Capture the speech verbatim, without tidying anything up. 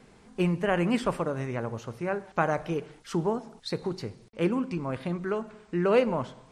entrar en esos foros de diálogo social para que su voz se escuche. El último ejemplo lo hemos